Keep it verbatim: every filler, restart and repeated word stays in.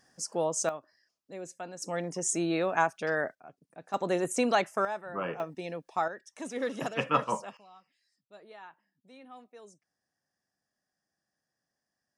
school. So it was fun this morning to see you after a, a couple days. It seemed like forever right. of being apart because we were together for so long. But yeah, being home feels